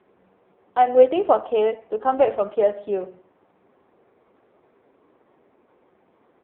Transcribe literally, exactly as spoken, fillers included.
I'm waiting for Kale to come back from Peirce Hill.